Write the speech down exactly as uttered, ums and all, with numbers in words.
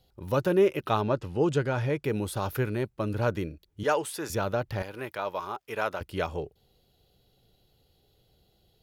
وطنِ اقامت وہ جگہ ہے کہ مسافر نے پندرہ دن یا اس سے زیادہ ٹھہرنے کا وہاں ارادہ کیا ہو۔